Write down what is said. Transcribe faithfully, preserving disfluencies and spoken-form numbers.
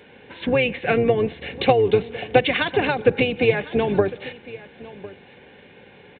weeks and months told us that you had to have the P P S numbers.